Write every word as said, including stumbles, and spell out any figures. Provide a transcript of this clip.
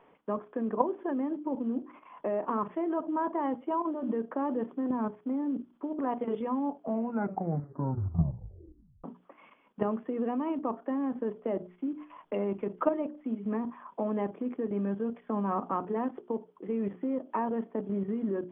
Donc, c'est une grosse semaine pour nous. Euh, en fait, l'augmentation là, de cas de semaine en semaine pour la région, on la constate. Donc, c'est vraiment important à ce stade-ci euh, que collectivement, on applique là, les mesures qui sont en, en place pour réussir à restabiliser le